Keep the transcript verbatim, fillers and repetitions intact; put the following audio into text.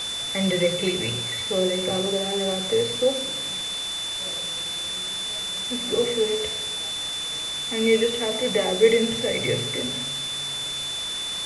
and directly weak. So like आपको दवा लगाते हो इसको, go for it, and you just have to dab it inside your skin.